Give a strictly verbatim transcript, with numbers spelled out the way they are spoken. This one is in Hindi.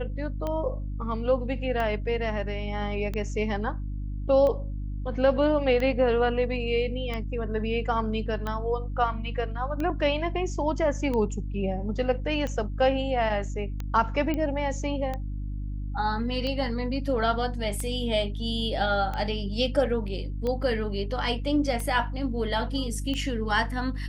करती हूँ तो हम लोग भी किराए पे रह रहे हैं या कैसे, है ना। तो मतलब मेरे घर वाले भी ये नहीं है कि मतलब ये काम नहीं करना वो काम नहीं करना, मतलब कहीं ना कहीं सोच ऐसी हो चुकी है। मुझे लगता है ये सबका ही है ऐसे। आपके भी घर में ऐसे ही है? आ, मेरे घर में भी थोड़ा बहुत वैसे ही है कि आ, अरे ये करोगे वो करोगे। तो आई थिंक जैसे आपने बोला कि इसकी शुरुआत हम